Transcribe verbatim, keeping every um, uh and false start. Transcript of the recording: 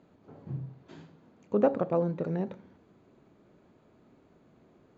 Куда пропал интернет?